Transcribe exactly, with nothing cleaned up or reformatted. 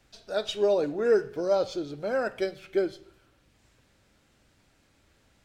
That's really weird for us as Americans because